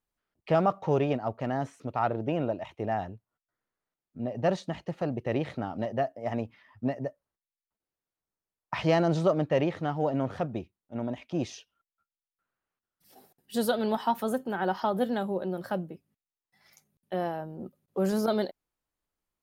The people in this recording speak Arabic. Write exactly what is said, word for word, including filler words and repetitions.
كمقهورين أو كناس متعرضين للاحتلال منقدرش نحتفل بتاريخنا، منقدر يعني منقدر أحيانًا جزء من تاريخنا هو إنه نخبي، إنه ما نحكيش. جزء من محافظتنا على حاضرنا هو إنه نخبي، وجزء من